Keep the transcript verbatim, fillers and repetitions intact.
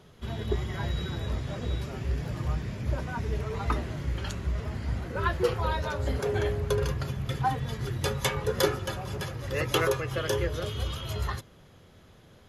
एक मिनट पैसा रखिए सर।